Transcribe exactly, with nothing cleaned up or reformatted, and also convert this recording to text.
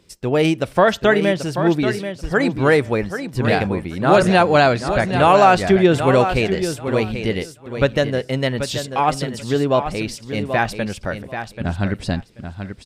The way the first thirty minutes of this movie is pretty brave way to make a movie. Wasn't that what I was expecting? Not a lot of studios would okay this the way he did it, but then the and then it's just awesome. It's really well paced, and Fassbender's perfect. one hundred percent. one hundred percent.